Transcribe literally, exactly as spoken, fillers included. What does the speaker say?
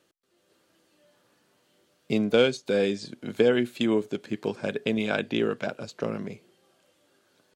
In those days, very few of the people had any idea about astronomy.